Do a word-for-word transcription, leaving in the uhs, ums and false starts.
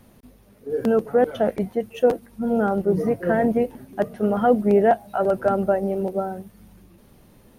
ni ukuraca igico nk'umwambuzi, kandi atuma hagwira abagambanyi mu bantu